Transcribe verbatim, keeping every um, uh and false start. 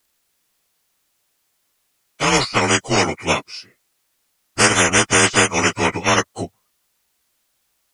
Talossa oli kuollut lapsi. Perheen eteiseen oli tuotu arkku.